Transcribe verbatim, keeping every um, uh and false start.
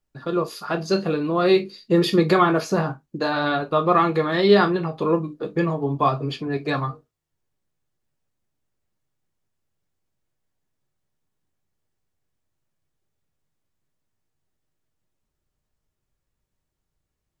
حلوة في حد ذاتها، لأن هو إيه، هي مش من الجامعة نفسها، ده ده عبارة عن جمعية عاملينها طلاب بينهم وبين بعض، مش من الجامعة.